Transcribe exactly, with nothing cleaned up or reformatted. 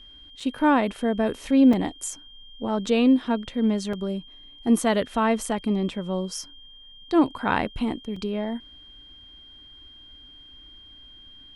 She cried for about three minutes, while Jane hugged her miserably and said at five-second intervals, "Don't cry, Panther dear."